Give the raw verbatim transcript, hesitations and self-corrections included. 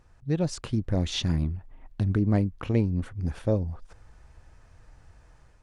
Let us keep our shame and be made clean from the filth.